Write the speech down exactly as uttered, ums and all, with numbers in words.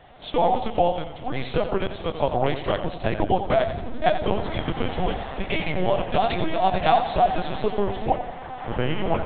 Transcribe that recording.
So I was involved in three separate incidents on the racetrack. Let's take a look back at those individually. The eighty-one of Donnie Leon outside. This is the first one. The eighty-one